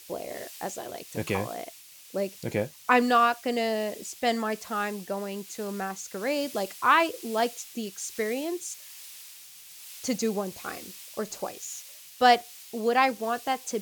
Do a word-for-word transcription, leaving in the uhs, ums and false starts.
Blair, as I like to okay. call it. Like, okay. I'm not going to spend my time going to a masquerade. Like, I liked the experience to do one time or twice. But would I want that to